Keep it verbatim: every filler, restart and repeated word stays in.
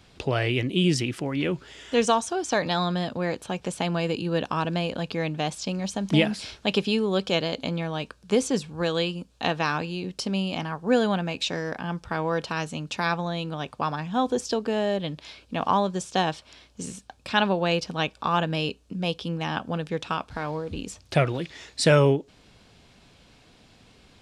play and easy for you. There's also a certain element where it's like the same way that you would automate like you're investing or something. Yes. Like if you look at it and you're like, this is really a value to me and I really want to make sure I'm prioritizing traveling like while my health is still good and you know all of this stuff. This is kind of a way to like automate making that one of your top priorities. Totally. So